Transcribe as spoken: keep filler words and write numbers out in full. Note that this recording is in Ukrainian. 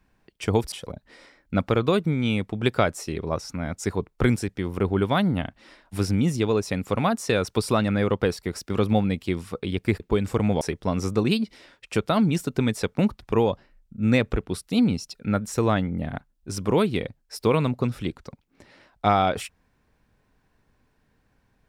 Чого вчили? Напередодні публікації, власне, цих от принципів врегулювання в ЗМІ з'явилася інформація з посиланням на європейських співрозмовників, яких поінформував цей план заздалегідь, що там міститиметься пункт про неприпустимість надсилання зброї сторонам конфлікту. А